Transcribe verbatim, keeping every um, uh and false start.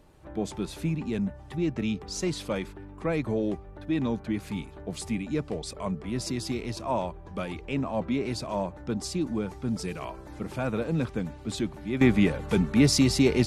Posbus vier een twee drie ses vyf Craig Hall twee nul twee vier of stuur 'n e-pos aan b c c s a by n a b s a punt co punt z a. Vir verdere inligting besoek w w w punt b c c s